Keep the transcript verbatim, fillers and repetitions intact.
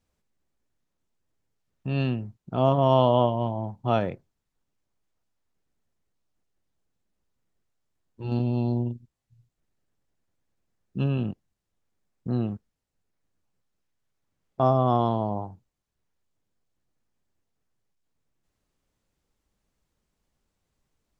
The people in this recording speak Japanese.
うん。ああ、はい。うーん。うん。うん。ああ。